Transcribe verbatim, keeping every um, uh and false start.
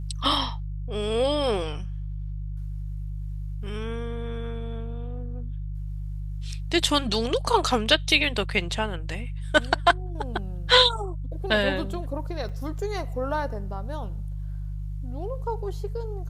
오. 음. 근데 전 눅눅한 감자튀김 더 괜찮은데. 음. 어 근데 저도 네. 좀 그렇긴 해요. 둘 중에 골라야 된다면 눅눅하고 식은